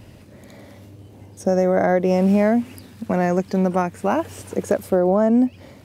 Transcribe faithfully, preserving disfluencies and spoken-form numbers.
So they were already in here when I looked in the box last, except for one